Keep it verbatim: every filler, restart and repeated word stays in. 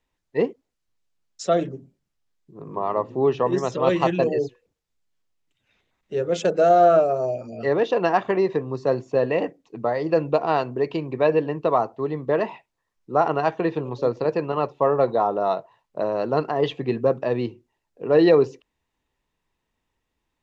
ايه؟ سايلو. ما اعرفوش، عمري ما اس سمعت اي حتى ال او. الاسم. يا باشا ده. يا باشا انا اخري في المسلسلات بعيدا بقى عن بريكنج باد اللي انت بعتهولي امبارح. لا انا اخري في المسلسلات ان انا اتفرج على آه لن اعيش في جلباب ابي، ريا